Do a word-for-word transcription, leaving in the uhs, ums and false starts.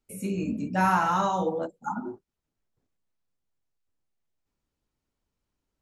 de, de dar aula, sabe?